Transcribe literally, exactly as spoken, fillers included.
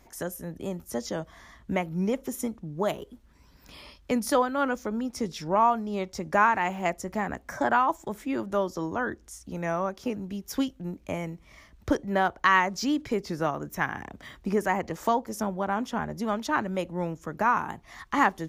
us in, in such a magnificent way. And so in order for me to draw near to God, I had to kind of cut off a few of those alerts. You know, I couldn't be tweeting and putting up I G pictures all the time because I had to focus on what I'm trying to do. I'm trying to make room for God. I have to